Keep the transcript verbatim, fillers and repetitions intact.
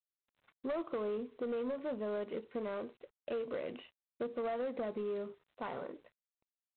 Locally, the name of the village is pronounced Abridge, with the letter W silent.